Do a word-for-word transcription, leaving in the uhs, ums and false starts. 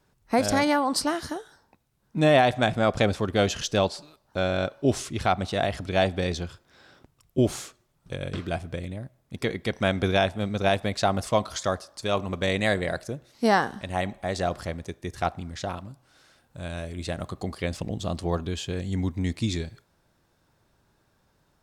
Heeft uh, hij jou ontslagen? Nee, hij heeft mij, heeft mij op een gegeven moment voor de keuze gesteld. Uh, of je gaat met je eigen bedrijf bezig, of uh, je blijft bij B N R. Ik, ik heb mijn bedrijf, mijn bedrijf ben ik samen met Frank gestart, terwijl ik nog bij B N R werkte. Ja. En hij, hij zei op een gegeven moment, dit, dit gaat niet meer samen. Uh, jullie zijn ook een concurrent van ons aan het worden, dus uh, je moet nu kiezen.